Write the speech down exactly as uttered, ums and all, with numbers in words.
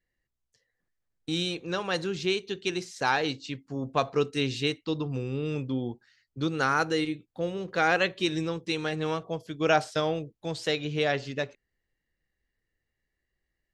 E não, mas o jeito que ele sai, tipo, pra proteger todo mundo, do nada, e como um cara que ele não tem mais nenhuma configuração, consegue reagir daquele